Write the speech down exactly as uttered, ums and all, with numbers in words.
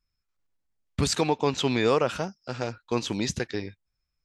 Pues como consumidor, ajá, ajá, consumista que...